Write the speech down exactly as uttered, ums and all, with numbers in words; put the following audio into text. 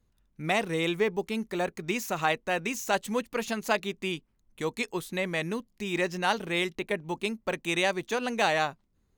ਮੈਂ railway booking clerk ਦੀ ਸਹਾਇਤਾ ਦੀ ਸੱਚਮੁੱਚ ਪ੍ਰਸ਼ੰਸਾ ਕੀਤੀ ਕਿਉਂਕਿ ਉਸਨੇ ਮੈਨੂੰ ਧੀਰਜ ਨਾਲ ਰੇਲ ਟਿਕਟ ਬੁਕਿੰਗ ਪ੍ਰਕਿਰਿਆ ਵਿੱਚੋਂ ਲੰਘਾਇਆ।